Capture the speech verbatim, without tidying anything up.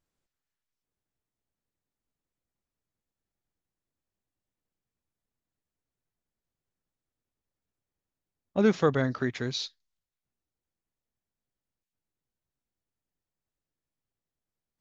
I'll do fur-bearing creatures.